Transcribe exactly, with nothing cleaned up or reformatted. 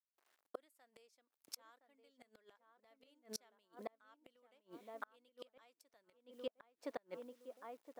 ഒരു സന്ദേശം ജാർഖണ്ഡിൽ നിന്നുള്ള നവീൻ ചമി ആപ്പിലൂടെ എനിക്ക് അയച്ചു തന്നിരുന്നു എനിക്ക് അയച്ചു തന്നിരുന്നു എനിക്ക് അയച്ചു